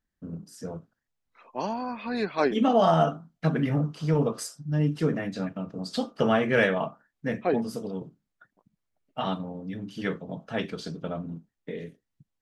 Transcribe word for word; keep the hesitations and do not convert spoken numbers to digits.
んですよ。ああ、はいはい。今は多分日本企業がそんなに勢いないんじゃないかなと思います。ちょっと前ぐらいは、ね、はい。本当そこそ、あの、日本企業がもう退去してるから、えー